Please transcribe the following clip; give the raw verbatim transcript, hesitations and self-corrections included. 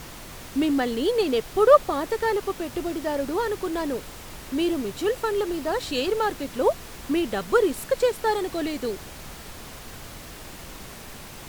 మిమ్మల్ని నేనెప్పుడూ పాతకాలపు పెట్టుబడిదారుడు అనుకున్నాను. మీరు మ్యూచువల్ ఫండ్ల మీద షేర్ మార్కెట్లో మీ డబ్బు రిస్క్ చేస్తారనుకోలేదు.